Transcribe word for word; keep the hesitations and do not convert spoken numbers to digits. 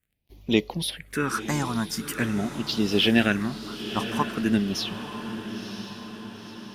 Les constructeurs aéronautiques allemands utilisaient généralement leur propre dénomination.